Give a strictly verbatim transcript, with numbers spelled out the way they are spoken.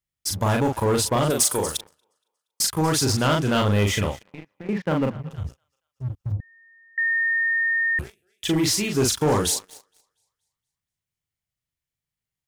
Bible Correspondence Course. This course is non-denominational. It's based on the... To receive this course,